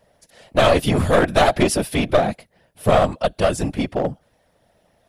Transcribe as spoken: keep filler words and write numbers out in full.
Now, if you heard that piece of feedback from a dozen people,